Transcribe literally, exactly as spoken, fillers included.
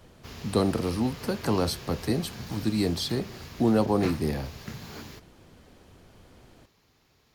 Doncs resulta que les patents podrien ser una bona idea.